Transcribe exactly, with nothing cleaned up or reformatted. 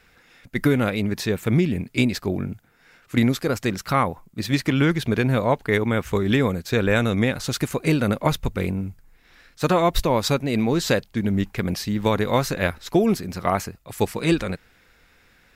begynder at invitere familien ind i skolen. Fordi nu skal der stilles krav. Hvis vi skal lykkes med den her opgave med at få eleverne til at lære noget mere, så skal forældrene også på banen. Så der opstår sådan en modsat dynamik, kan man sige, hvor det også er skolens interesse at få forældrene.